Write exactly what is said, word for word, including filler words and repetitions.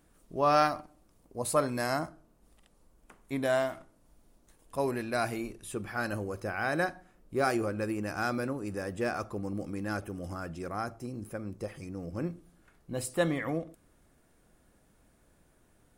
ووصلنا إلى قول الله سبحانه وتعالى: يا أيها الذين آمنوا إذا جاءكم المؤمنات مهاجرات فامتحنوهن. نستمع